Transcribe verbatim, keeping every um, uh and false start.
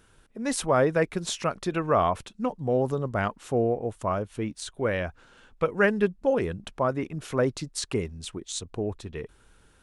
In this way they constructed a raft not more than about four or five feet square, but rendered buoyant by the inflated skins which supported it.